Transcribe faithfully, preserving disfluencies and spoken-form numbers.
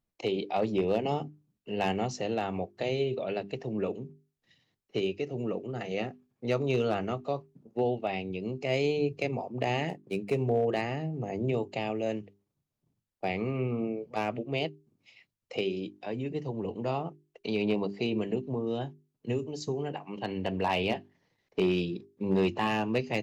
thì ở giữa nó là nó sẽ là một cái gọi là cái thung lũng. Thì cái thung lũng này á, giống như là nó có vô vàn những cái cái mỏm đá, những cái mô đá mà nhô cao lên khoảng ba bốn mét. Thì ở dưới cái thung lũng đó, như như mà khi mà nước mưa á, nước nó xuống nó đọng thành đầm lầy á, thì người ta mới khai